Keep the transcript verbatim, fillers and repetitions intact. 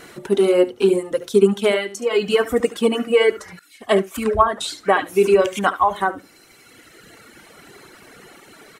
put it in the kitting kit. The idea for the kitting kit, if you watch that video, if not, I'll have